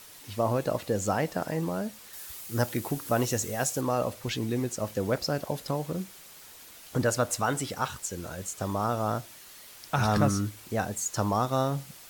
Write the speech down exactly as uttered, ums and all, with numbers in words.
Ich war heute auf der Seite einmal und habe geguckt, wann ich das erste Mal auf Pushing Limits auf der Website auftauche. Und das war zwanzig achtzehn, als Tamara, Ach, krass. Ähm, ja, als Tamara